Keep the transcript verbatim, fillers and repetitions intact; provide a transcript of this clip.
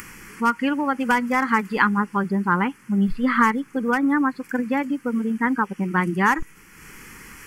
Wakil Bupati Banjar Haji Ahmad Fauzan Saleh mengisi hari keduanya masuk kerja di pemerintahan Kabupaten Banjar